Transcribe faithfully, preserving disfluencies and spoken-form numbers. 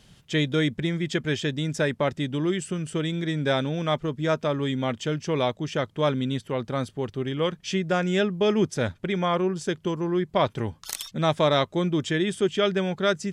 Cei doi prim vicepreședinți ai partidului sunt Sorin Grindeanu, un apropiat al lui Marcel Ciolacu și actual ministru al transporturilor, și Daniel Băluță, primarul sectorului patru. În afara conducerii, socialdemocrații